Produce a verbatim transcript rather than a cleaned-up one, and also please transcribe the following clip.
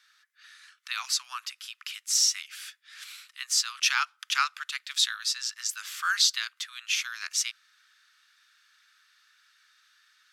They also want to keep kids safe. And so Child, Child Protective Services is the first step to ensure that safety.